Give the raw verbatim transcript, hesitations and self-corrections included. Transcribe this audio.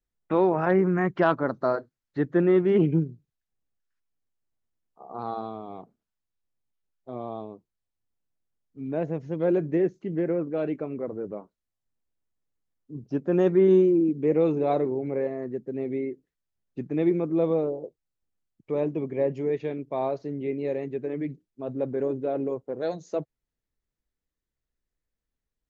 तो भाई मैं क्या करता, जितने भी आ, आ, मैं सबसे पहले देश की बेरोजगारी कम कर देता। जितने भी बेरोजगार घूम रहे हैं, जितने भी जितने भी मतलब ट्वेल्थ ग्रेजुएशन पास इंजीनियर हैं, जितने भी मतलब बेरोजगार लोग कर रहे हैं, उन सब